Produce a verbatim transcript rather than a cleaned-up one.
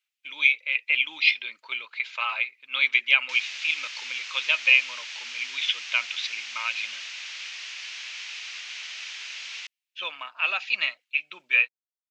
lui è, è lucido in quello che fa, noi vediamo il film come le cose avvengono, come lui soltanto se le immagina. Insomma, alla fine il dubbio è